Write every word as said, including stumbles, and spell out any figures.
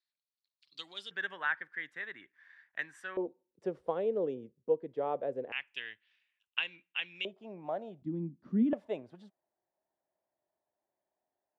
there was a bit of a lack of creativity. And so to finally book a job as an actor, I'm I'm making money doing creative things, which is